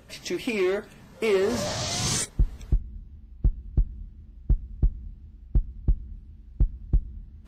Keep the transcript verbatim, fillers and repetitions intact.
to hear is